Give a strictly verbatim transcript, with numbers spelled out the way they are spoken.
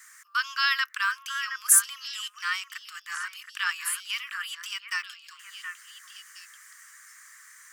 ಬಂಗಾಳ ಪ್ರಾಂತೀಯ Muslim league ನಾಯಕತ್ವದ ಅಭಿಪ್ರಾಯ ಎರಡು ರೀತಿಯದ್ದಾಗಿತ್ತು.